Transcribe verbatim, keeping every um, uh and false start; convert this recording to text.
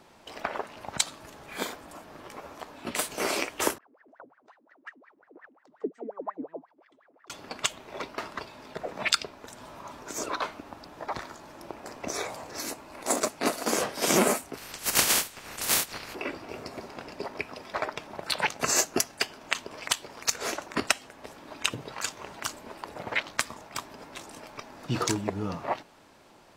一口一个。